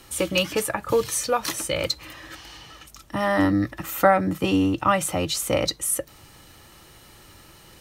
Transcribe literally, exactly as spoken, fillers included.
Sydney, because I called the Sloth Sid um, from the Ice Age Sid. So